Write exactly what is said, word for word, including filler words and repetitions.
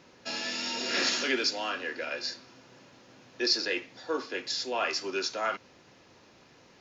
Look at this line here, guys. This is a perfect slice with this diamond.